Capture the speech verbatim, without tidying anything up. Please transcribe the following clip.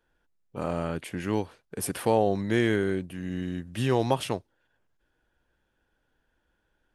Bah, toujours. Et cette fois, on met euh, du billet en marchand.